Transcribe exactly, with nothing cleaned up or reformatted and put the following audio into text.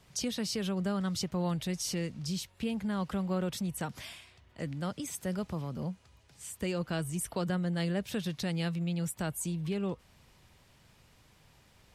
Cieszę się, że udało nam się połączyć. Dziś piękna, okrągła rocznica. No i z tego powodu, z tej okazji składamy najlepsze życzenia w imieniu stacji wielu